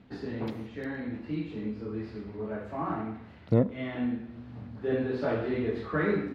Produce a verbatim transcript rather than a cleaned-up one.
and sharing the teachings, at least is what I find, yeah. And then this idea gets crazy.